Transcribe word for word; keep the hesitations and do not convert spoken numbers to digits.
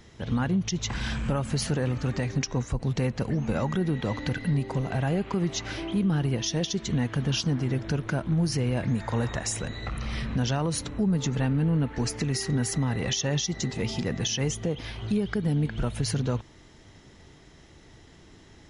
Marinčić, profesor Elektrotehničkog fakulteta u Beogradu, doktor Nikola Rajaković i Marija Šešić, nekadašnja direktorka Muzeja Nikole Tesle. Nažalost, u međuvremenu napustili su nas Marija Šešić dve hiljade šeste i akademik profesor doktor